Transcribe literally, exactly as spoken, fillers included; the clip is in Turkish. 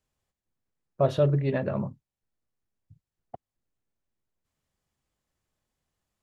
Başardık yine de ama.